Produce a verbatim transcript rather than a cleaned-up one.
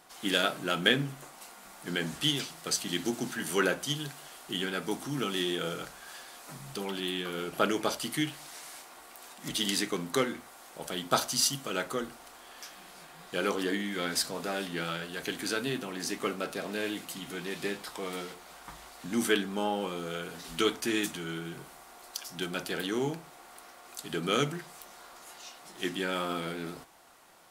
il a la même, et même pire, parce qu'il est beaucoup plus volatile, et il y en a beaucoup dans les, euh, dans les euh, panneaux particules, utilisés comme colle. Enfin, il participe à la colle. Et alors, il y a eu un scandale il y a, il y a quelques années dans les écoles maternelles qui venaient d'être euh, nouvellement euh, dotées de, de matériaux et de meubles. Eh bien, euh,